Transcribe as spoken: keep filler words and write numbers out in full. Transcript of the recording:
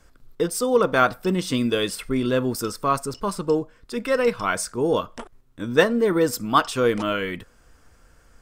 It's all about finishing those three levels as fast as possible to get a high score. Then there is Macho Mode.